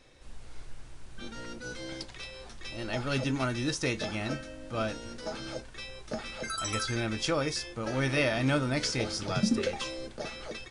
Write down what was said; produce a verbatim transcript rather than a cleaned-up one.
And I really didn't want to do this stage again, but I guess we didn't have a choice. But we're there. I know the next stage is the last stage.